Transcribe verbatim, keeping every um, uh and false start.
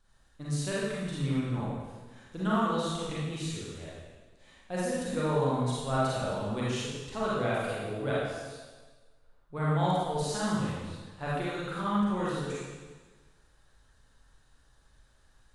Instead of continuing north, the Nautilus took an easterly head, as if to go along this plateau on which the telegraph cable rests, where multiple soundings have given the contours of